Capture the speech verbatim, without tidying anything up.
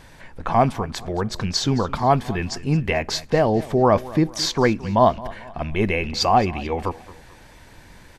The Conference Board's Consumer Confidence Index fell for a fifth straight month amid anxiety over